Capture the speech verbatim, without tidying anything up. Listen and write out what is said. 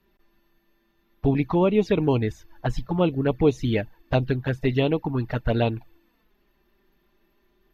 Publicó varios sermones, así como alguna poesía, tanto en castellano como en catalán.